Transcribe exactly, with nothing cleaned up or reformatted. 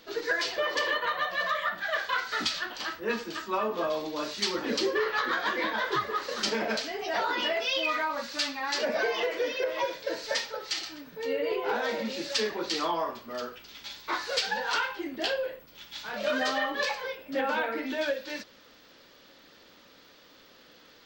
This is slow-mo what you were doing. This is the best four-dollar thing I ever did. I think you should stick with the arms, Bert. I can do it. I don't know. No, I can do it. This